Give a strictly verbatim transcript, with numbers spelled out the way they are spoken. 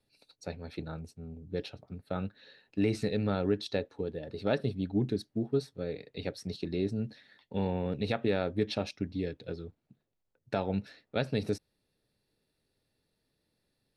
sag ich mal, Finanzen, Wirtschaft anfangen, lesen immer Rich Dad Poor Dad. Ich weiß nicht, wie gut das Buch ist, weil ich habe es nicht gelesen. Und ich habe ja Wirtschaft studiert, also darum, weiß nicht, das